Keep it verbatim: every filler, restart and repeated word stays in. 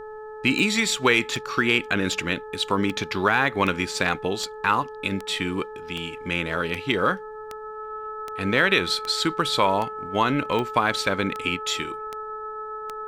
The easiest way to create an instrument is for me to drag one of these samples out into the main area here. And there it is, Supersaw one oh five seven A two.